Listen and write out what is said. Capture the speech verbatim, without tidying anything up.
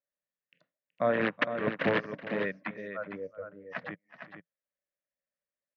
I propose a big idea.